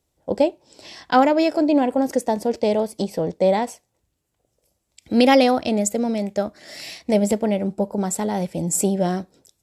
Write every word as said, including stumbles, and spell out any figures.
¿Ok? Ahora voy a continuar con los que están solteros y solteras. Mira, Leo, en este momento debes de poner un poco más a la defensiva.